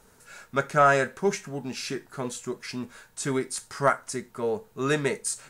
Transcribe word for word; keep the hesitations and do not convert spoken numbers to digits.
Mackay had pushed wooden ship construction to its practical limits.